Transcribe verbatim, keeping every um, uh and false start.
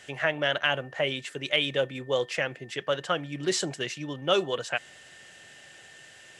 Hangman Adam Page for the A E W World Championship. By the time you listen to this, you will know what has happened.